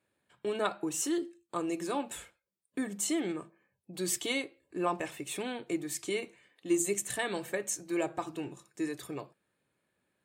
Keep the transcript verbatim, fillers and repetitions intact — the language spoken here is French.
On a aussi un exemple ultime de ce qu'est l'imperfection et de ce qu'est les extrêmes, en fait, de la part d'ombre des êtres humains.